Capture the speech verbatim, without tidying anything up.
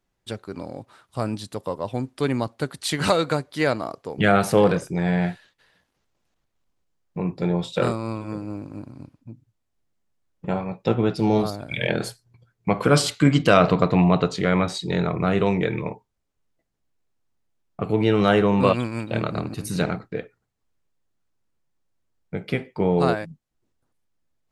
弱の感じとかが本当に全く違う楽器やなといやー、思って。そうですね。本当におっしゃうんる。うんうんうん。いやー、全く別物ですはい。よね。まあ、クラシックギターとかともまた違いますしね。なんかナイロン弦の、アコギのナイロンバージョンうんうんうんみたいな、あの鉄じゃうんうんうん。なくて。結構、はい。